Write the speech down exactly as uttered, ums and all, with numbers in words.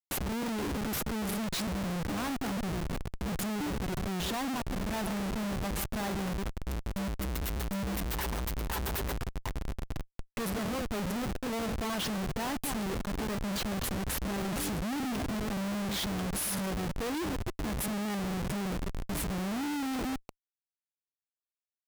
различными планами, где переезжаем от разных районов Австралии. Разговор пойдет о вашей мутации, которая отличается в Австралии сегодня, это National Survey, национальный день изменений.